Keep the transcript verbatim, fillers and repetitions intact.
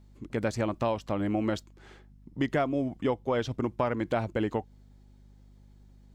ketä siellä on taustalla, niin mun mielestä mikään muu joukkue ei sopinut paremmin tähän peliin kuin